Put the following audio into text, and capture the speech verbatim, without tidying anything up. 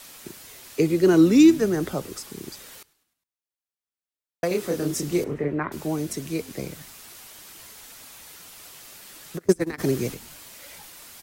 If you're going to leave them in public schools, way for them to get what they're not going to get there. Because they're not going to get it.